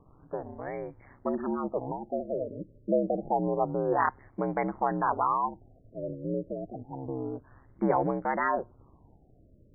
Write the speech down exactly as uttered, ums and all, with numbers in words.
เก่งเว้ยมึงทำงานเก่งมากกูเห็นมึงเป็นคนมีระเบียบมึงเป็นคนแบบว่ามีความสัมพันธ์ดีเดี๋ยวมึงก็ได้